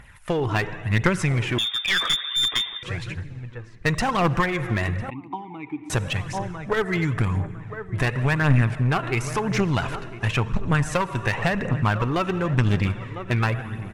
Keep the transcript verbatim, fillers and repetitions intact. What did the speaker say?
full height, and your dressing should and tell our brave men and all my good subjects, wherever you go, that when I have not a soldier left, I shall put myself at the head of my beloved nobility, and my